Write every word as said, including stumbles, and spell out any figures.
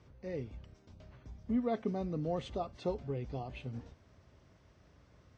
A. We recommend the More Stop Tilt Brake option.